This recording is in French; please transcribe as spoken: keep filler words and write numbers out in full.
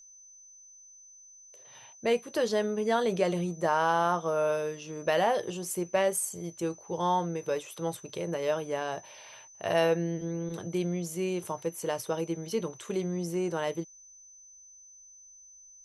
Bah écoute, j'aime bien les galeries d'art. Euh, je, bah là, je sais pas si tu es au courant, mais bah, justement ce week-end d'ailleurs, il y a euh, des musées. Enfin, en fait, c'est la soirée des musées, donc tous les musées dans la ville